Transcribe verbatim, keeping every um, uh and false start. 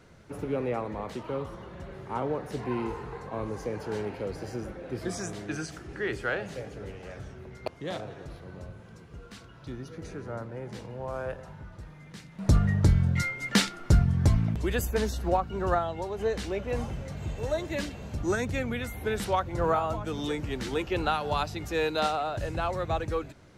To be on the Amalfi Coast. I want to be on the Santorini coast. This is this, this is, is is this Greece, right? Santorini, yes. Yeah. So dude, these pictures are amazing. What? We just finished walking around. What was it? Lincoln? Lincoln. Lincoln. We just finished walking around the Lincoln. Lincoln, not Washington. Uh, and now we're about to go